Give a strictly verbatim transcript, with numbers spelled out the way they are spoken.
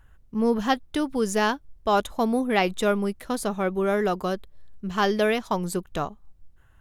মুভাট্টুপুজা পথসমূহ ৰাজ্যৰ মুখ্য চহৰবোৰৰ লগত ভালদৰে সংযুক্ত।